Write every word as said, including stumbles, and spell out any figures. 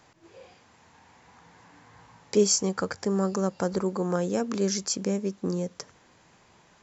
песня как ты могла подруга моя ближе тебя ведь нет